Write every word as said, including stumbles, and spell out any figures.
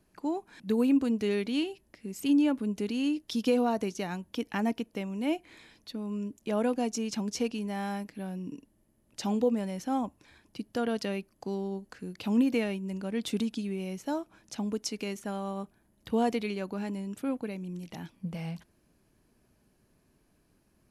노인분들이 그 시니어 분들이 기계화되지 않기, 않았기 때문에 좀 여러 가지 정책이나 그런 정보 면에서 뒤떨어져 있고 그 격리되어 있는 거를 줄이기 위해서 정부 측에서 도와드리려고 하는 프로그램입니다. 네.